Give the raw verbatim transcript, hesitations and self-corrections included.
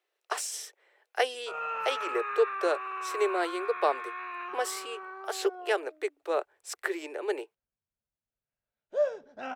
ꯑꯁ, ꯑꯩ ꯑꯩꯒꯤ ꯂꯦꯞꯇꯣꯞꯇ ꯁꯤꯅꯦꯃꯥ ꯌꯦꯡꯕ ꯄꯥꯝꯗꯦ꯫ ꯃꯁꯤ ꯑꯁꯨꯛ ꯌꯥꯝꯅ ꯄꯤꯛꯄ ꯁ꯭ꯀ꯭ꯔꯤꯟ ꯑꯃꯅꯤ꯫